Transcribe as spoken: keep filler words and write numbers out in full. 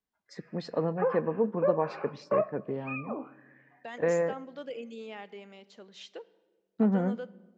Çıkmış Adana kebabı burada başka bir şey tabii yani. Ben Eee İstanbul'da da en iyi yerde yemeye çalıştım. Hı hı. Adana'da